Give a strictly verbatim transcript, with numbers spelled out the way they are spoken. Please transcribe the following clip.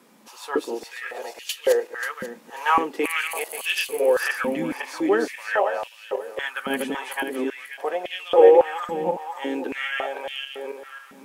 the circles and make it square. And now I'm taking this more new square file, and I'm actually kind of putting it in the video, and then